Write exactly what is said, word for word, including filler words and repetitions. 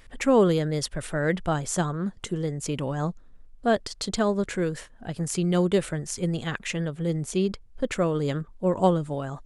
Petroleum is preferred by some to linseed oil, but to tell the truth, I can see no difference in the action of linseed, petroleum, or olive oil.